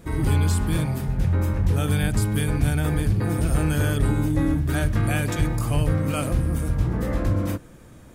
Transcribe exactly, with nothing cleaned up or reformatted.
In a spin, loving that spin that I'm in, under that old black magic called love.